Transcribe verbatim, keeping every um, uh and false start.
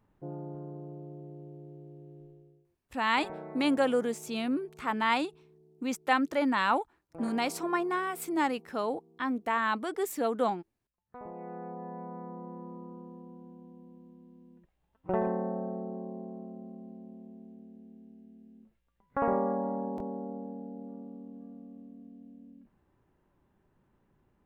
फ्राय मेंगलुरुसिम थानाय विजडम ट्रेनआव नुनाय समायना सिनारिखौ आं दाबो गोसोआव दं।